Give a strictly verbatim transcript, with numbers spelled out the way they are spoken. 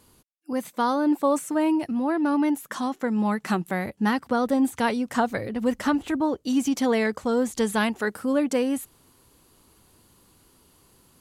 With fall in full swing, more moments call for more comfort. Mack Weldon's got you covered with comfortable, easy-to-layer clothes designed for cooler days